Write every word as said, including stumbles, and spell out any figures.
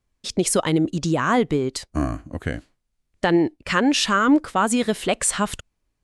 nicht so einem Idealbild. Ah, okay. Dann kann Scham quasi reflexhaft